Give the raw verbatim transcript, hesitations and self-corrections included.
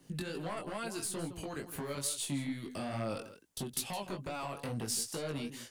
do, why, why is it so important for us to uh, to talk about and to study